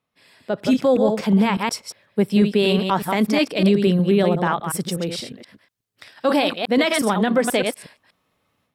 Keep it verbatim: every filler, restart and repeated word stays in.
But people will connect with you being authentic and you being real about the situation. Okay, the next one, number six.